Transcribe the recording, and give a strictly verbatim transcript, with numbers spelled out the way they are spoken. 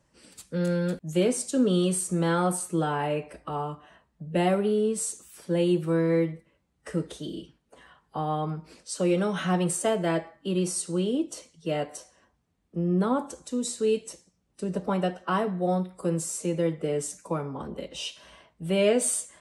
Mm, this to me smells like a berries flavored cookie. Um, so, you know, having said that, it is sweet, yet not too sweet to the point that I won't consider this gourmandish. This